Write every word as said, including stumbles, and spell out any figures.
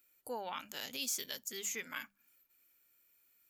过往的历史的资讯嘛。